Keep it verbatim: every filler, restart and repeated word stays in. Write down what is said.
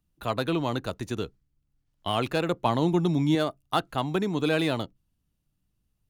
കടകളുമാണ് കത്തിച്ചത്. ആൾക്കാരുടെ പണവും കൊണ്ട് മുങ്ങിയ ആ കമ്പനി മുതലാളിയാണ്.